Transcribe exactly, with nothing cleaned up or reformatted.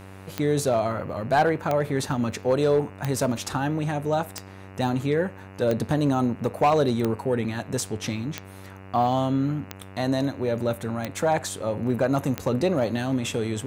Here's our, our battery power. Here's how much audio, here's how much time we have left down here. The, depending on the quality you're recording at, this will change. Um, and then we have left and right tracks. Uh, we've got nothing plugged in right now. Let me show you as well.